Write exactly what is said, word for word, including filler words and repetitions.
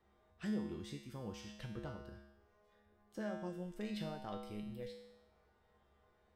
还有有些地方我是看不到的。再来画风非常的倒贴，应该是